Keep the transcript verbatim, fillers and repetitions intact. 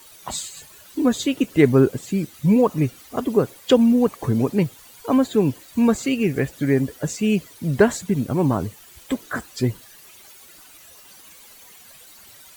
ꯑꯁ, ꯃꯁꯤꯒꯤ ꯇꯦꯕꯜ ꯑꯁꯤ ꯃꯣꯠꯂꯤ ꯑꯗꯨꯒ ꯆꯃꯣꯠ ꯈꯣꯏꯃꯣꯠꯅꯩ ꯑꯃꯁꯨꯡ ꯃꯁꯤꯒꯤ ꯔꯦꯁꯇꯨꯔꯦꯟꯠ ꯑꯁꯤ ꯗꯁꯠꯕꯤꯟ ꯑꯃ ꯃꯥꯜꯂꯤ꯫ ꯇꯨꯀꯠꯆꯩ!